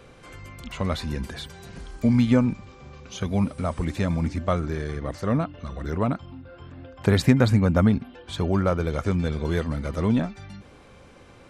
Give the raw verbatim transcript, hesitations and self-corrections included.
son las siguientes. Un millón, según la Policía Municipal de Barcelona, la Guardia Urbana. trescientos cincuenta mil, según la Delegación del Gobierno en Cataluña.